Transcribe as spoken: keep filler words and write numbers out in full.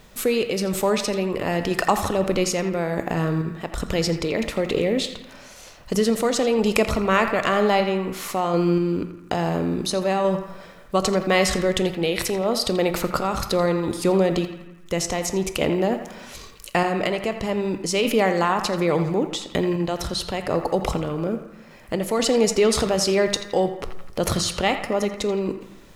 Free is een voorstelling uh, die ik afgelopen december um, heb gepresenteerd voor het eerst. Het is een voorstelling die ik heb gemaakt naar aanleiding van um, zowel wat er met mij is gebeurd toen ik negentien was. Toen ben ik verkracht door een jongen die ik destijds niet kende. Um, en ik heb hem zeven jaar later weer ontmoet en dat gesprek ook opgenomen. En de voorstelling is deels gebaseerd op dat gesprek wat ik toen